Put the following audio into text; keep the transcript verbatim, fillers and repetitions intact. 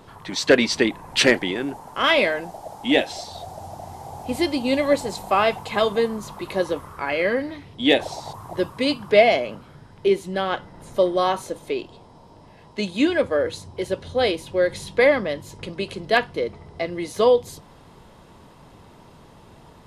to steady state champion. Iron? Yes. He said the universe is five kelvins because of iron? Yes. The Big Bang is not philosophy. The universe is a place where experiments can be conducted and results